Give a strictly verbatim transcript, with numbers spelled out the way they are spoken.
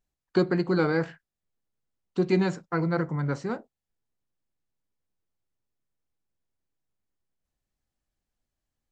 ¿Qué película ver? ¿Tú tienes alguna recomendación?